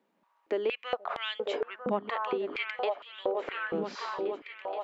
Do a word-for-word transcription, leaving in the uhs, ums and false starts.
The Labour crunch reportedly did it no favours.